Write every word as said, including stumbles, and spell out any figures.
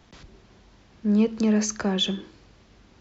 нет не расскажем